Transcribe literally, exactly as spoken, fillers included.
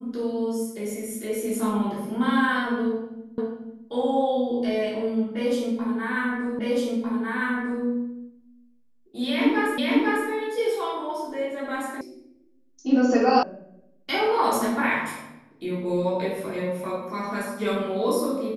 esse, esse salmão defumado, ou é, um peixe empanado, peixe empanado. E é, bas- e é basicamente isso, o almoço deles é basicamente. E você gosta? Eu gosto, é prático. Eu, go, eu, fa- eu fa- fa- faço de almoço,